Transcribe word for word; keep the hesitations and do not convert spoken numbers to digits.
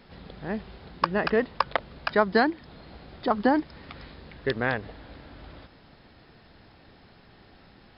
Eh? Isn't that good? Job done? Job done? Good man.